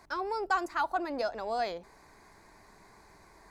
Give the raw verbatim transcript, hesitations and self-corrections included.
เอามึงตอนเช้าคนมันเยอะนะเว้ย